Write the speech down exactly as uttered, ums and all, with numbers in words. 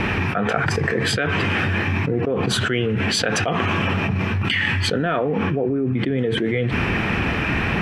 Fantastic, accept. We've got the screen set up. So now what we will be doing is we're going to